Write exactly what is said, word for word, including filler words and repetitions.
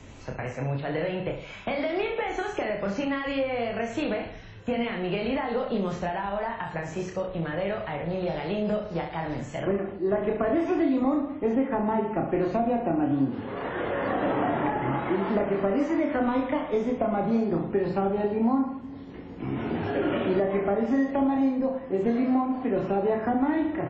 se parece mucho al de veinte. El de mil pesos, que de por sí nadie recibe, tiene a Miguel Hidalgo y mostrará ahora a Francisco I. Madero, a Hermilia Galindo y a Carmen Cerro. Bueno, la que parece de limón es de Jamaica, pero sabe a tamarindo. La que parece de Jamaica es de tamarindo, pero sabe a limón. Y la que parece de tamarindo es de limón, pero sabe a Jamaica.